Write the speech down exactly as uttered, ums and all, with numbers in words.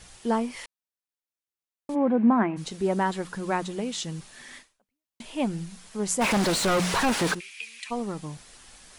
life. A ordered mind should be a matter of congratulation. To him, for a second or so, perfectly intolerable.